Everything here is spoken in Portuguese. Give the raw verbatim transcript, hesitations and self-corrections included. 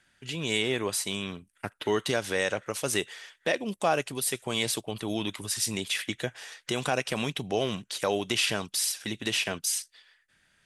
dinheiro, assim, a torta e a vera pra fazer. Pega um cara que você conheça o conteúdo, que você se identifica. Tem um cara que é muito bom, que é o Deschamps, Felipe Deschamps.